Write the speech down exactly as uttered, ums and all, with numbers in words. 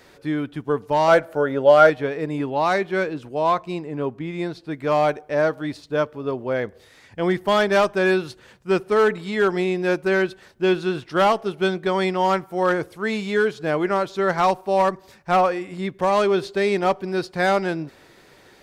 to, to provide for Elijah. And Elijah is walking in obedience to God every step of the way. And we find out that it is the third year, meaning that there's there's this drought that's been going on for three years now. We're not sure how far, how he probably was staying up in this town, and